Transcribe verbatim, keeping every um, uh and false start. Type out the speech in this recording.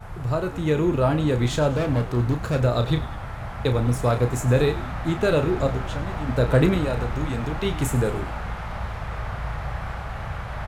ಭಾರತೀಯರು ರಾಣಿಯ ವಿಷಾದ ಮತ್ತು ದುಃಖದ ಅಭಿಪ್ರಾಯವನ್ನು ಸ್ವಾಗತಿಸಿದರೆ ಇತರರು ಅದು ಕ್ಷಮೆಗಿಂತ ಕಡಿಮೆಯಾದದ್ದು ಎಂದು ಟೀಕಿಸಿದರು.